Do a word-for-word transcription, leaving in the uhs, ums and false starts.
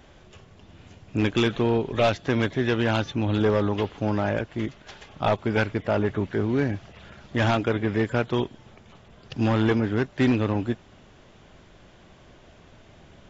निकले तो रास्ते में थे, जब यहाँ से मोहल्ले वालों का फोन आया कि आपके घर के ताले टूटे हुए हैं। यहाँ करके देखा तो मोहल्ले में जो है तीन घरों की